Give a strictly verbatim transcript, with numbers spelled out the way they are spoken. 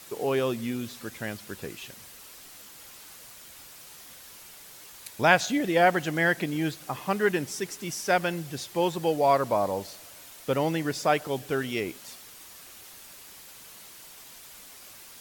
the oil used for transportation. Last year, the average American used one hundred sixty-seven disposable water bottles, but only recycled thirty-eight.